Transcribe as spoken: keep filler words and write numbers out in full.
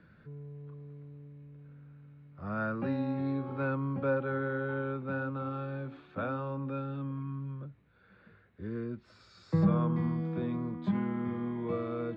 I leave them better than I found them. It's something to